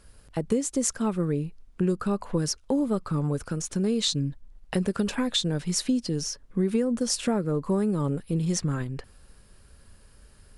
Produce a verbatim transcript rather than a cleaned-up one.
At this discovery, Lecoq was overcome with consternation, and the contraction of his features revealed the struggle going on in his mind.